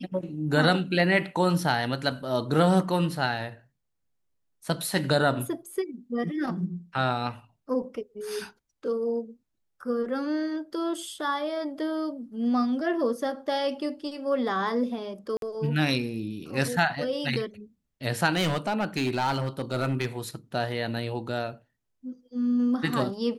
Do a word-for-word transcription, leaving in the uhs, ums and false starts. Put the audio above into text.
गरम हाँ। प्लेनेट कौन सा है, मतलब अ, ग्रह कौन सा है सबसे गरम? सबसे गर्म। हाँ। ओके। तो गर्म तो शायद मंगल हो सकता है क्योंकि वो लाल है तो। नहीं, ओ, ऐसा वही नहीं, गर्म। ऐसा नहीं होता ना कि लाल हो तो गर्म भी हो सकता है या नहीं होगा। हम्म, देखो, हाँ ये